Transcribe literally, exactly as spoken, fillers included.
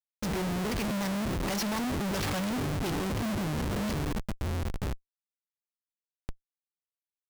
been living as one of the funny people.